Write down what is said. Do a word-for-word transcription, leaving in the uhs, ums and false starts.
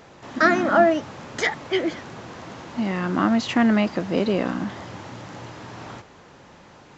I'm already tired. Yeah, Mommy's trying to make a video.